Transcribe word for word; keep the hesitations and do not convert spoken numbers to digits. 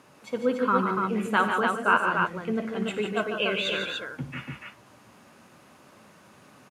Relatively common in southwest Scotland in the country of Ayrshire.